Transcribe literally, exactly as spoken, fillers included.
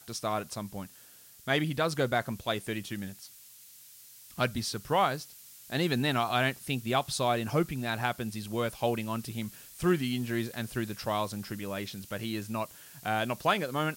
to start at some point. Maybe he does go back and play thirty-two minutes. I'd be surprised. And even then, I don't think the upside in hoping that happens is worth holding on to him through the injuries and through the trials and tribulations. But he is not uh, not playing at the moment,